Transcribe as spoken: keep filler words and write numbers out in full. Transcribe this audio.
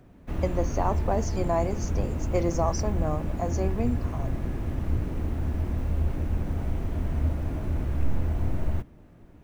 In the southwest United States, it is also known as a rincon.